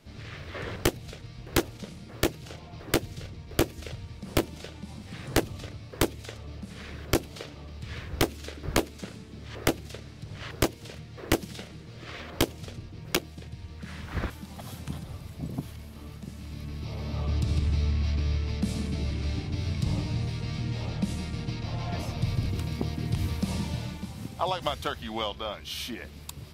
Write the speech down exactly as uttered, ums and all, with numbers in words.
I like my turkey well done. Shit.